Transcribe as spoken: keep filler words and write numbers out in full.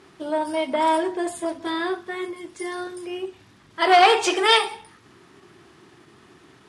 लो मैं डाल तो सब बन जाऊंगी। अरे चिकने